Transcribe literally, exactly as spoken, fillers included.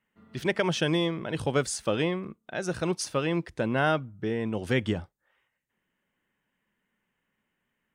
לפני כמה שנים אני חובב ספרים, היה איזה חנות ספרים קטנה בנורווגיה.